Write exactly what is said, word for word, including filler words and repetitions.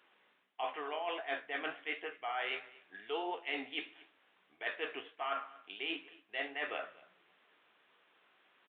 After all, as demonstrated by Lowe and Gibbs, better to start late than never.